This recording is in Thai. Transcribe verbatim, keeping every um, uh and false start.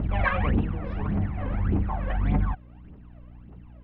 ยังไงเดี๋ยวนี้ดูคลิปเนี่ยมีของแบบแน่นอน